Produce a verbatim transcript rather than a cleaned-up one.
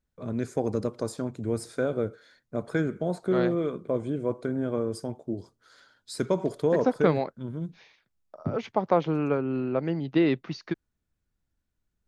un effort d'adaptation qui doit se faire. euh, Et après, je pense Ouais, que ta vie va tenir euh, son cours. Je sais pas pour toi, après. exactement. Mhm. Euh, Je partage le- la même idée et puisque